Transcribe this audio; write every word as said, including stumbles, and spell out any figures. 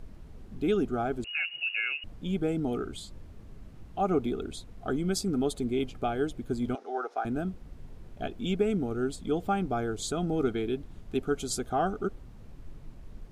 Daily Drive is eBay Motors. Auto dealers, are you missing the most engaged buyers because you don't know where to find them? At eBay Motors, you'll find buyers so motivated they purchase a car or